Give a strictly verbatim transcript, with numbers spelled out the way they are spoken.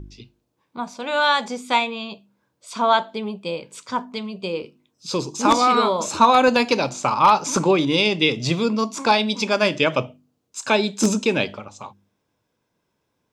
まあそれは実際に触ってみて、使ってみて。そうそう、触、触るだけだとさ、あ、すごいね。で、自分の使い道がないとやっぱ使い続けないからさ。